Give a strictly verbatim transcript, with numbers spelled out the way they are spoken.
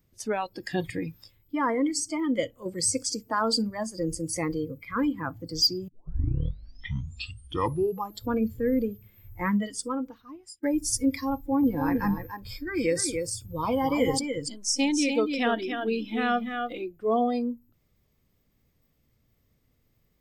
throughout the country. Yeah, I understand that over sixty thousand residents in San Diego County have the disease. To double? By twenty thirty, and that it's one of the highest rates in California. Oh, I'm, I'm, I'm curious, curious why that why is. That is. In San Diego, San Diego County, County, we have, we have a growing